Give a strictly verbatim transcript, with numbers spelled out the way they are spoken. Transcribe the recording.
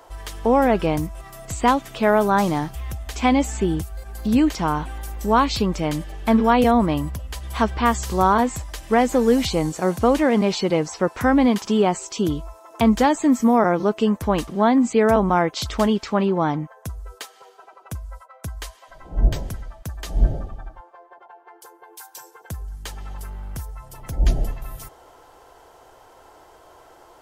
Oregon, South Carolina, Tennessee, Utah, Washington, and Wyoming have passed laws, resolutions or voter initiatives for permanent D S T, and dozens more are looking. Point ten March twenty twenty-one.